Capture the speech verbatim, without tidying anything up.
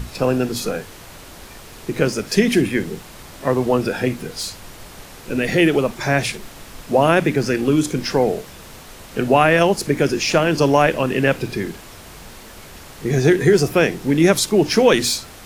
telling them to say. Because the teachers usually are the ones that hate this. And they hate it with a passion. Why? Because they lose control. And why else? Because it shines a light on ineptitude. Because here, here's the thing. When you have school choice,